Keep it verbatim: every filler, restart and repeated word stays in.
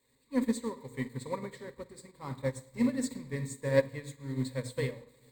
Speaking of historical figures, I want to make sure I put this in context. Emmett is convinced that his ruse has failed.